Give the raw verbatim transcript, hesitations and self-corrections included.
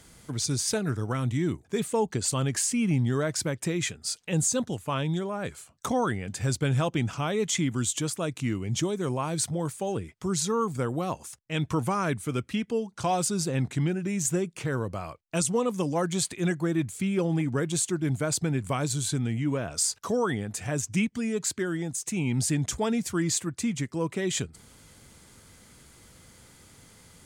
Services centered around you. They focus on exceeding your expectations and simplifying your life. Corient has been helping high achievers just like you enjoy their lives more fully, preserve their wealth, and provide for the people, causes, and communities they care about. As one of the largest integrated fee-only registered investment advisors in the U S, Corient has deeply experienced teams in twenty-three strategic locations.